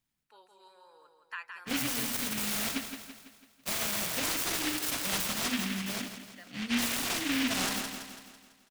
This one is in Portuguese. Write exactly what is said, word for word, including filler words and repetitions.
Povo tacando.